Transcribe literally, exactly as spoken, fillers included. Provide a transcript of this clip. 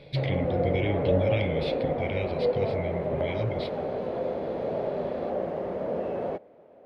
Искренне благодарю генерального секретаря за сказанный мой адрес.